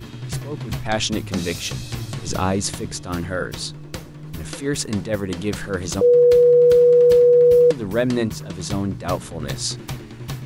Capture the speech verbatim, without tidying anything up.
He spoke with passionate conviction, his eyes fixed on hers, in a fierce endeavor to give her his own, the remnants of his own doubtfulness.